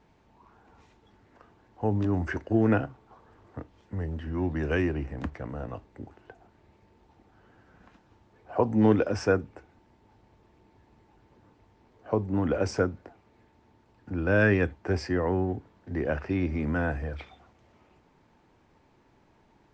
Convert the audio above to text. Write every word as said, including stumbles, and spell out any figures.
هم ينفقون من جيوب غيرهم كما نقول. حضن الأسد حضن الأسد لا يتسع لأخيه ماهر،